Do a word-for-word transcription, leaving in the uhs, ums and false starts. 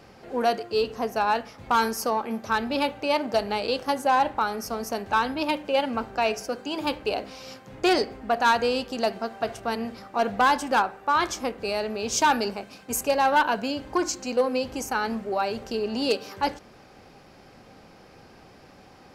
उड़द एक हज़ार पाँच सौ अंठानवे हेक्टेयर, गन्ना एक हज़ार पाँच सौ संतानवे हेक्टेयर, मक्का एक सौ तीन हेक्टेयर। तिल बता दें कि लगभग पचपन और बाजरा पाँच हेक्टेयर में शामिल है। इसके अलावा अभी कुछ जिलों में किसान बुआई के लिए